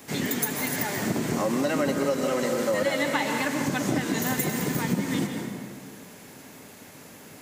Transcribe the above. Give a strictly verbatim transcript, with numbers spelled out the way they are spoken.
ഒന്നര മണിക്കൂർ ഒന്നര മണിക്കൂർ